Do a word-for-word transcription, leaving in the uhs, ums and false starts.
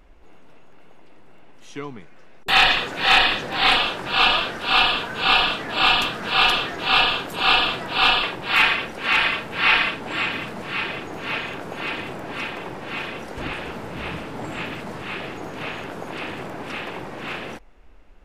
Show me.